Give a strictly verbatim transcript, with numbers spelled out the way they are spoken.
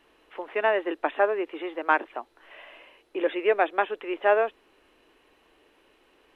funciona desde el pasado dieciséis de marzo y los idiomas más utilizados